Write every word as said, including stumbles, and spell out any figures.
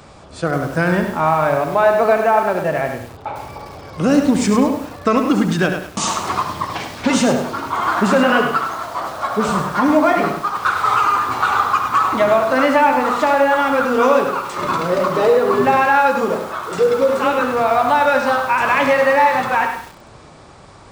الشغلة الثانية؟ آه والله البقر ده ما أقدر عليه. رأيكم شنو؟ تنظف الجدار. إيش هذا؟ إيش اللي غلط؟ إيش هذا؟ عمو غني. جبرتني ساكن الشغل اللي أنا بدوره. لا لا بدوره. والله بس العشر دقائق بعد.